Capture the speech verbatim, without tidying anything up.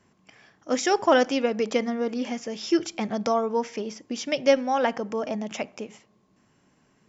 a show quality rabbit generally has a huge and adorable face which make them more likeable and attractive